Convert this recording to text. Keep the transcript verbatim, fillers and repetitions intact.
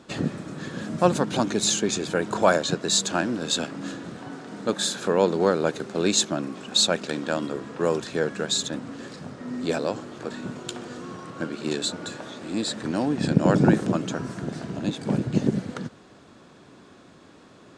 Oliver Plunkett Street is very quiet at this time. There's a looks for all the world like a policeman cycling down the road here dressed in yellow, but he, maybe he isn't. He's, no, he's an ordinary punter on his bike.